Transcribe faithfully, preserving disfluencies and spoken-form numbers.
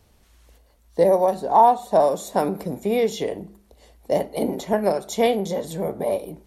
There was also some confusion that internal changes were made.